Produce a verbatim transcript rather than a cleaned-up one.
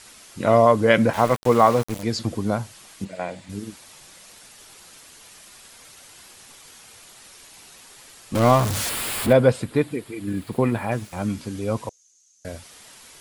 اه بي- بيحرك كل عضلة في الجسم كلها. ده جميل. اه لا بس بتفرق في, ال- في كل حاجة يا عم، في اللياقة